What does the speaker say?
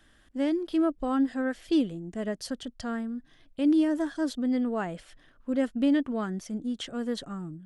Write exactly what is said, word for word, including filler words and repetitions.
Then came upon her a feeling that at such a time any other husband and wife would have been at once in each other's arms.